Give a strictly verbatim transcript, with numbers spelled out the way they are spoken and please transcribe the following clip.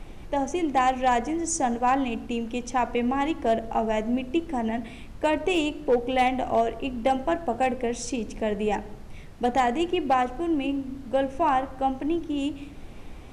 तहसीलदार राजेंद्र सनवाल ने टीम के छापेमारी कर अवैध मिट्टी खनन करते एक पोकलैंड और एक डंपर पकड़कर सीज कर दिया। बता दें कि बाजपुर में गल्फार कंपनी की